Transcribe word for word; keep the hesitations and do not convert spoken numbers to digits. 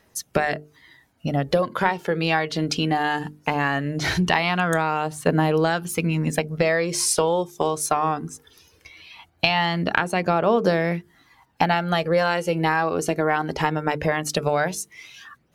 But, you know, Don't Cry for Me, Argentina, and Diana Ross. And I love singing these like very soulful songs. And as I got older, and I'm like realizing now it was like around the time of my parents' divorce,